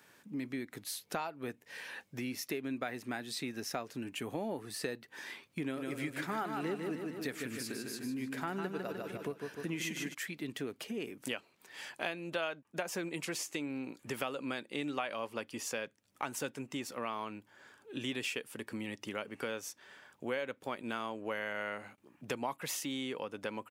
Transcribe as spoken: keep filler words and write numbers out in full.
Maybe we could start with the statement by His Majesty the Sultan of Johor, who said, you know, you know if, you if you can't, can't live with, with differences and you can't live with other people, then you should retreat into a cave. Yeah. And uh, that's an interesting development in light of, like you said, uncertainties around leadership for the community, right? Because we're at a point now where democracy or the democracy